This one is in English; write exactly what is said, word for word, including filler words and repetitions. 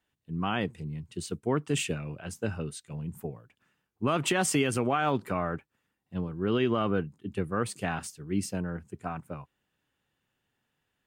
in my opinion, to support the show as the host going forward. Love Jesse as a wild card and would really love a, a diverse cast to recenter the Confo.